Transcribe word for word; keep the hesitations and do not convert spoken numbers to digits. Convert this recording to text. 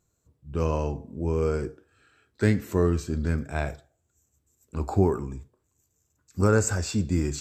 uh, would think first and then act accordingly. Well, that's how she did.